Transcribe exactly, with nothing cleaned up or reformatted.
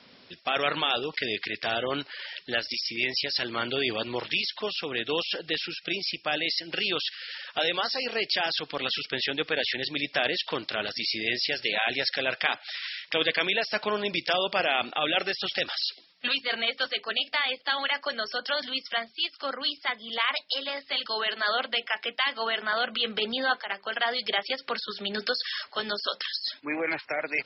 el paro armado que decretaron las disidencias al mando de Iván Mordisco sobre dos de sus principales ríos. Además, hay rechazo por la suspensión de operaciones militares contra las disidencias de alias Calarcá. Claudia Camila está con un invitado para hablar de estos temas. Luis Ernesto se conecta a esta hora con nosotros. Luis Francisco Ruiz Aguilar, él es el gobernador de Caquetá. Gobernador, bienvenido a Caracol Radio y gracias por sus minutos con nosotros. Muy buenas tardes.